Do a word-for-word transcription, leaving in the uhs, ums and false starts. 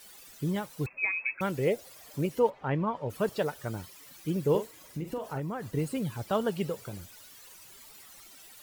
ᱤᱧᱟᱹᱜ ᱠᱩᱥᱤᱭᱟᱱ ᱨᱮ ᱱᱤᱛᱚᱜ ᱟᱭᱢᱟ ᱚᱯᱷᱟᱨ ᱪᱟᱞᱟᱜ ᱠᱟᱱᱟ ᱾ ᱤᱧ ᱫᱚ ᱱᱤᱛᱚᱜ ᱟᱭᱢᱟ ᱰᱨᱮᱥᱤᱧ ᱦᱟᱛᱟᱣ ᱞᱟᱹᱜᱤᱫᱚᱜ ᱠᱟᱱᱟ ᱾